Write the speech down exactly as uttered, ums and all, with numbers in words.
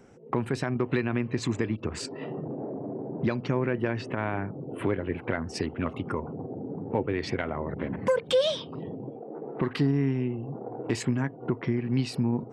confesando plenamente sus delitos. Y aunque ahora ya está fuera del trance hipnótico, obedecerá la orden. ¿Por qué? Porque es un acto que él mismo